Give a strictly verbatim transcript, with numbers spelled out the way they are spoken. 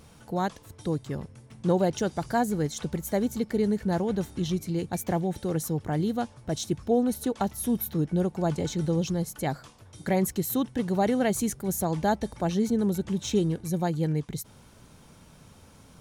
Квад в Токио. Новый отчет показывает, что представители коренных народов и жителей островов Торресового пролива почти полностью отсутствуют на руководящих должностях. Украинский суд приговорил российского солдата к пожизненному заключению за военные преступления.